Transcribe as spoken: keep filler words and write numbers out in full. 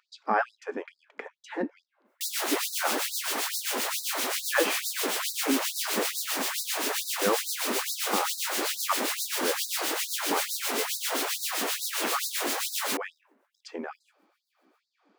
I like to think you content me.